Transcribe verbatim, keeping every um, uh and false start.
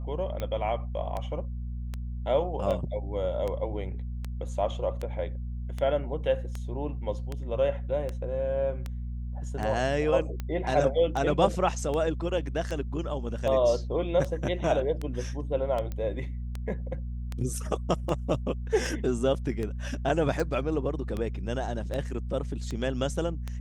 كورة أنا بالعب عشرة أو اه أو أو أو وينج، بس عشرة أكتر حاجة. فعلا متعة السرول مظبوط اللي رايح ده، يا سلام. تحس إن هو ايوه. خلاص، إيه انا الحلويات، إيه انا الب... بفرح سواء الكرة دخل الجون او ما آه دخلتش. تقول لنفسك إيه الحلويات والبسبوسة اللي أنا عملتها دي. بالظبط. بالظبط كده. انا بحب اعمل له برضه كباك، ان انا انا في اخر الطرف الشمال مثلا